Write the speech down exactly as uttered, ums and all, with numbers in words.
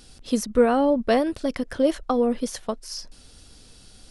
His brow bent like a cliff over his thoughts.